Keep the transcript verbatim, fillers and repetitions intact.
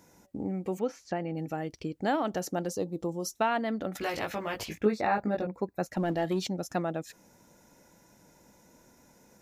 ein Bewusstsein in den Wald geht, ne? Und dass man das irgendwie bewusst wahrnimmt und vielleicht einfach mal tief durchatmet und guckt, was kann man da riechen, was kann man da fühlen.